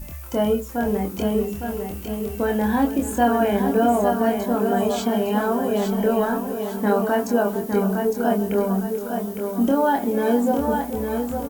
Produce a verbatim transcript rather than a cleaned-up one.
taifa na taifa wana haki sawa ya ndoa wakati wa maisha yao ya ndoa na wakati wa kutenguka ndoa. Ndoa inaweza